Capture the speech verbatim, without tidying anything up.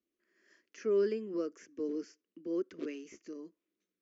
Trolling works both, both ways though.